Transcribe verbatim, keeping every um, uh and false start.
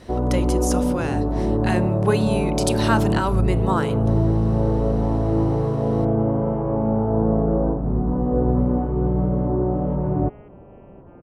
Updated software. Um, were you? Did you have an album in mind?